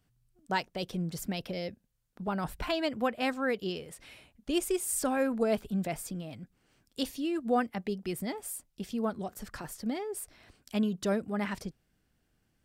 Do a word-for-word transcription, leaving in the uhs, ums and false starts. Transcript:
like they can just make a one-off payment, whatever it is. This is so worth investing in. If you want a big business, if you want lots of customers and you don't want to have to